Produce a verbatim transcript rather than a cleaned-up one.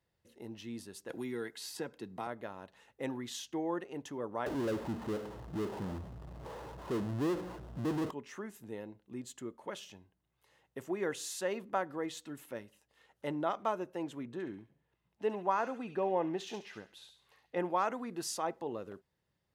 in Jesus, that we are accepted by God and restored into a right relationship with Him. So this biblical truth then leads to a question. If we are saved by grace through faith and not by the things we do, then why do we go on mission trips? And why do we disciple others?